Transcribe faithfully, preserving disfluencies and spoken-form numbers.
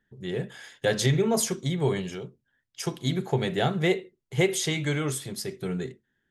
diye. Ya Cem Yılmaz çok iyi bir oyuncu. Çok iyi bir komedyen ve hep şeyi görüyoruz film sektöründe.